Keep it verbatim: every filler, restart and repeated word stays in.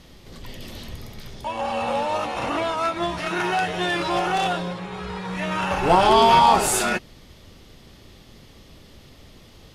와, 씨.